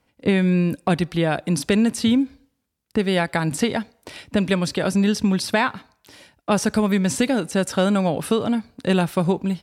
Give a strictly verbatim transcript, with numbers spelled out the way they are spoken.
Øhm, og det bliver en spændende time. Det vil jeg garantere. Den bliver måske også en lille smule svær. Og så kommer vi med sikkerhed til at træde nogle over fødderne, eller forhåbentlig